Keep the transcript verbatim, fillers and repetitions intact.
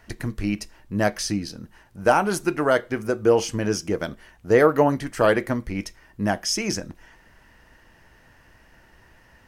to compete next season. That is the directive that Bill Schmidt has given. They are going to try to compete next season.